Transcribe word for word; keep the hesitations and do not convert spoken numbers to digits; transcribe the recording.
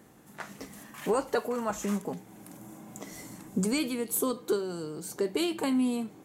Вот такую машинку. две девятьсот с копейками.